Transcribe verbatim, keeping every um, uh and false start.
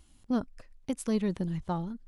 Look, it's later than I thought.